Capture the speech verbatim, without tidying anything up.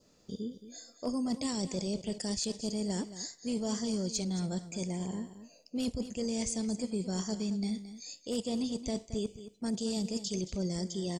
ඔහු මට ආදරය ප්‍රකාශ කරලා විවාහ යෝජනාවක් කළා. මේ පුද්ගලයා සමග විවාහ වෙන්න ඒ ගැන හිතද්දී මගේ ඇඟ කිලිපොලා ගියා.